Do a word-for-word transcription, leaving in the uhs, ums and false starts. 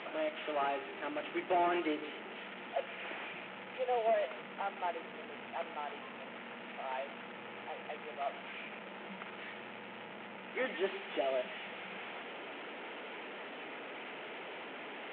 actualize how much we bonded. Uh, you know what? I'm not even. I'm not even gonna try. I, I give up. You're just jealous.